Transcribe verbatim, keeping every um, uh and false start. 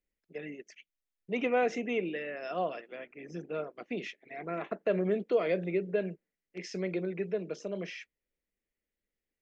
جليتر. نيجي بقى يا سيدي ال- اه يبقى الجزيز ده مفيش يعني. انا حتى مومنتو عجبني جدا، اكس مان جميل جدا، بس انا مش